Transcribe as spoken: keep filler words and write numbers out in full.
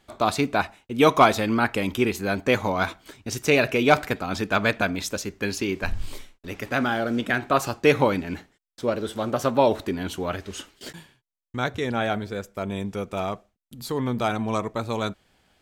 sitä, että jokaisen mäkeen kiristetään tehoa, ja sitten sen jälkeen jatketaan sitä vetämistä sitten siitä. Eli tämä ei ole mikään tasatehoinen suoritus, vaan tasavauhtinen suoritus. Mäkien ajamisesta, niin tota, sunnuntaina mulla rupesi olemaan